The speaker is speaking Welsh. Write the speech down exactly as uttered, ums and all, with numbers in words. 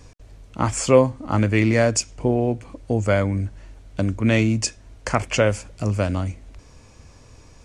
Athro anifeiliaid pob o fewn yn gwneud cartref elfennau.